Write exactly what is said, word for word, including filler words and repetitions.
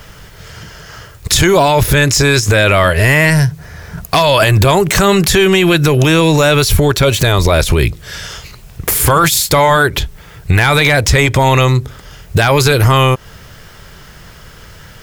Two offenses that are eh. Oh, and don't come to me with the Will Levis four touchdowns last week. First start, now they got tape on them. That was at home.